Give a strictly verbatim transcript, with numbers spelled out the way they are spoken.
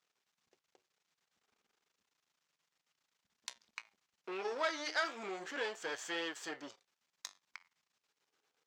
Nwowa yi ahunu nhwiren fɛfɛɛfɛ bi.